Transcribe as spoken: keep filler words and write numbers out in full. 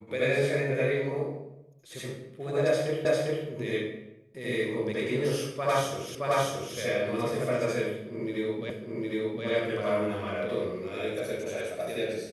recuperar el sedentarismo se puede hacer, hacer de, eh, con pequeños pasos, pasos, o sea, no hace falta hacer, digo, digo, voy a preparar una maratón, no hay que hacer cosas espaciales.